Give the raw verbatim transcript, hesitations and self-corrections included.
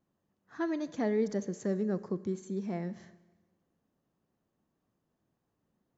How many calories does a serving of Kopi C have